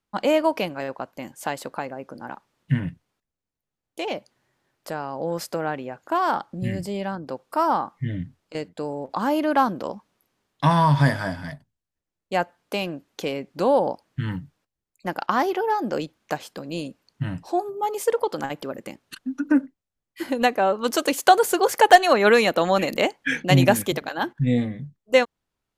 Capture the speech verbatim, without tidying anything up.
まあ、英語圏が良かったん最初海外行くなら。うん。でじゃあオーストラリアかニューうん。ジーランドかうん。えっとアイルランドああ、はいはいはい。やってんけど、うん。なんかアイルランド行った人にうん。ほんまにすることないって言われてん。なんかもうちょっと人の過ごし方にもよるんやと思うねんで。何が好うん。きとかな。うん。